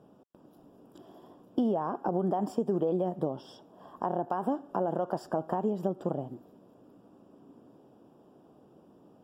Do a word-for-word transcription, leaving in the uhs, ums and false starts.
Hi ha abundància d'orella d'ós, arrapada a les roques calcàries del torrent.